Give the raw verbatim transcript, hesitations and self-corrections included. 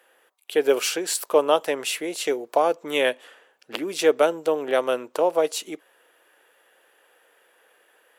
Kiedy wszystko na tym świecie upadnie, ludzie będą lamentować i